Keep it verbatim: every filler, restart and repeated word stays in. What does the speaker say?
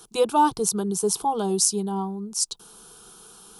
The advertisement is as follows, he announced.